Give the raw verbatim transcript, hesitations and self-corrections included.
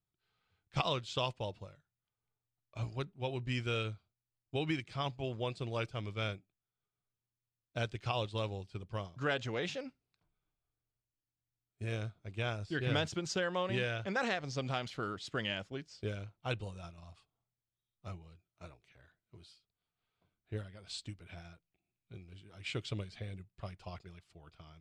college softball player. Uh, what what would be the what would be the comparable once in a lifetime event at the college level to the prom? Graduation? Yeah, I guess. Your yeah. commencement ceremony? Yeah. And that happens sometimes for spring athletes. Yeah, I'd blow that off. I would. I don't care. It was, here, I got a stupid hat. And I shook somebody's hand who probably talked to me like four times.